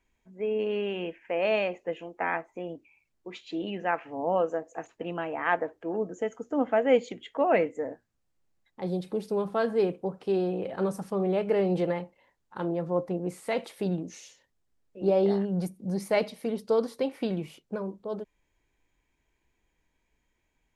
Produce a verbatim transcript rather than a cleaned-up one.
fazer festa, juntar, assim, os tios, avós, as, as primaiadas, tudo. Vocês costumam fazer esse tipo de coisa? A gente costuma fazer, porque a nossa família é grande, né? A minha avó teve sete filhos. E Eita. aí, de- dos sete filhos, todos têm filhos. Não, todos